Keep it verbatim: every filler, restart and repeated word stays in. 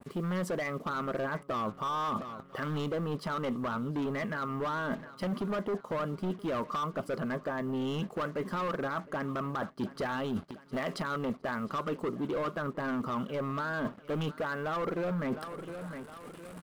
ที่แม่แสดงความรักต่อพ่อทั้งนี้ได้มีชาวเน็ตหวังดีแนะนำว่าฉันคิดว่าทุกคนที่เกี่ยวข้องกับสถานการณ์นี้ควรไปเข้ารับการบำบัดจิตใจและชาวเน็ตต่างเข้าไปขุดวิดีโอต่างๆของเอมม่าก็มีการเล่าเรื่องใน